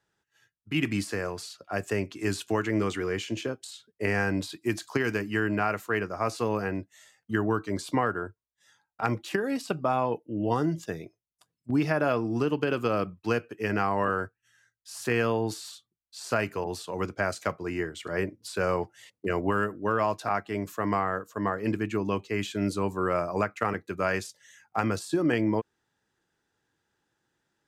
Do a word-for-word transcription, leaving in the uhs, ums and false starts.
B two B sales, I think, is forging those relationships. And it's clear that you're not afraid of the hustle and you're working smarter. I'm curious about one thing. We had a little bit of a blip in our sales cycles over the past couple of years, right? So, you know, we're we're all talking from our from our individual locations over an electronic device. I'm assuming most